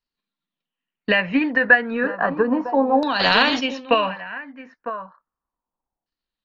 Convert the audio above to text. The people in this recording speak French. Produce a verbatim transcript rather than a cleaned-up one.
La ville de Bagneux a donné son nom à la halle des sports.